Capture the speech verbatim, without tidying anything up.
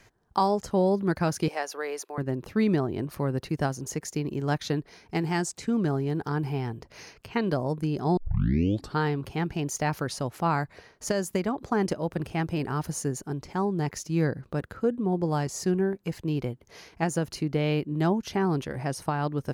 All told, Murkowski has raised more than three million dollars for the two thousand sixteen election and has two million dollars on hand. Kendall, the only time campaign staffer so far, says they don't plan to open campaign offices until next year, but could mobilize sooner if needed. As of today, no challenger has filed with a